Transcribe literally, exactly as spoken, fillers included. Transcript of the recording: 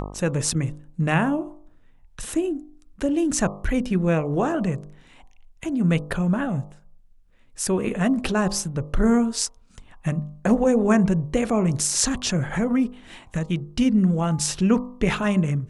said the smith. "Now, think the links are pretty well welded, and you may come out." So he unclasped the pearls, and away went the devil in such a hurry that he didn't once look behind him.